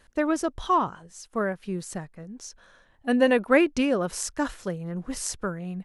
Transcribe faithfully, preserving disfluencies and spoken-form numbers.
There was a pause for a few seconds, and then a great deal of scuffling and whispering,